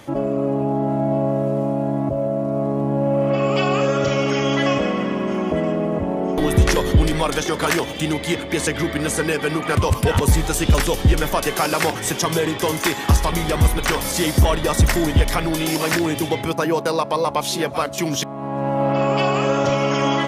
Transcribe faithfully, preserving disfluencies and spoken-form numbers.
Unë i marrë vesh jo ka jo, ti nuk je pjesë e grupin nëse neve nuk në do. Opozitës i kalzo, je me fatje kalamo, se qa meriton ti, as familja mës me t'jo. Si e i pari, as i furin, je kanuni i majmunit, u bë bëta jo dhe lapa lapa fshie pa qumë.